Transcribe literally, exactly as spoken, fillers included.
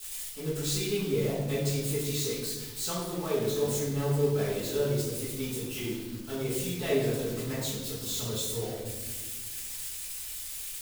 In the preceding year, eighteen fifty-six, some of the whalers got through Melville Bay as early as the fifteenth of June, only a few days after the commencement of the summer's thaw.